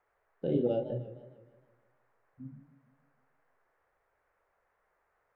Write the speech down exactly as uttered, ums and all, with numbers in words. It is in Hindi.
सही बात है।